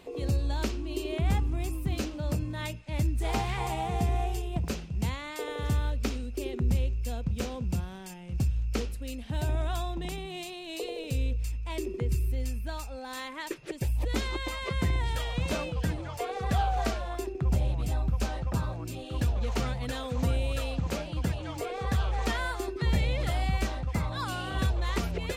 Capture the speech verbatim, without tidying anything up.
You love me every single night and day. Now you can make up your mind between her or me, and this is all I have to say. Don't you ever, baby, don't front on me. You're fronting on me.